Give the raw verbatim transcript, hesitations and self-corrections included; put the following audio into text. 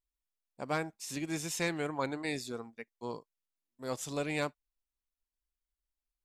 Ya ben çizgi dizi sevmiyorum, anime izliyorum direkt. Bu Atılıların yap